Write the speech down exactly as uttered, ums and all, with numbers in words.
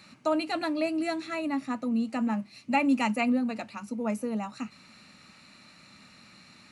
ตรงนี้กำลังเร่งเรื่องให้นะคะตรงนี้กำลังได้มีการแจ้งเรื่องไปกับทางซูเปอร์ไวเซอร์แล้วค่ะ